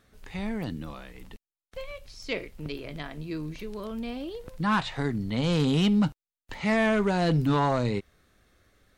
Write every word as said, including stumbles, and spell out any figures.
Paranoid. That's certainly an unusual name. Not her name. Paranoid.